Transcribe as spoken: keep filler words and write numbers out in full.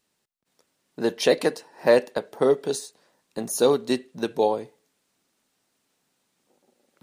The jacket had a purpose and so did the boy.